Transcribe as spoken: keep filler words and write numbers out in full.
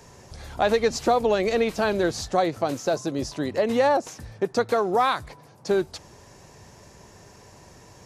I think it's troubling anytime there's strife on Sesame Street. And yes, it took a rock to